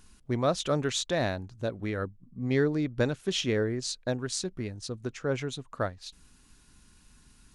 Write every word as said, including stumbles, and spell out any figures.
We must understand that we are merely beneficiaries and recipients of the treasures of Christ.